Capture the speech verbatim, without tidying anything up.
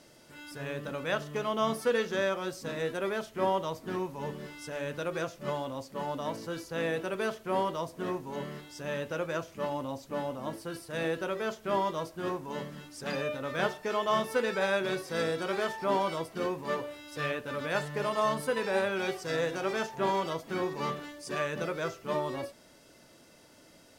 C'est à l'auberge que l'on danse légère, c'est à l'auberge que l'on danse nouveau, c'est à l'auberge que l'on danse, l'on danse, c'est à l'auberge que l'on danse nouveau, c'est à l'auberge que l'on danse, l'on danse, c'est à l'auberge que l'on danse nouveau, c'est à l'auberge que l'on danse les belles, c'est à l'auberge que l'on danse nouveau, c'est à l'auberge que l'on danse les belles, c'est à l'auberge que l'on danse nouveau, c'est à l'auberge que l'on danse.